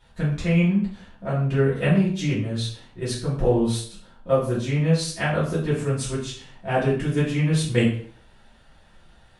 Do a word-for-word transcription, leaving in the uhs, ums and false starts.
contained under any genus is composed of the genus and of the difference which added to the genus make.